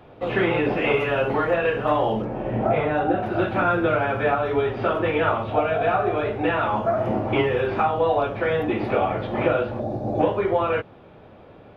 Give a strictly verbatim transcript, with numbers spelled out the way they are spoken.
Trees, and we're headed home, and this is the time that I evaluate something else. What I evaluate now is how well I've trained these dogs, because what we want to